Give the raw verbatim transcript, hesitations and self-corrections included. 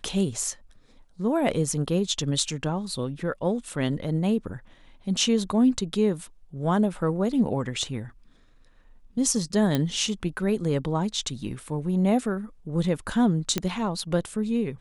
Case. Laura is engaged to Mister Dalzell, your old friend and neighbor, and she is going to give one of her wedding orders here. Missus Dunn should be greatly obliged to you, for we never would have come to the house but for you.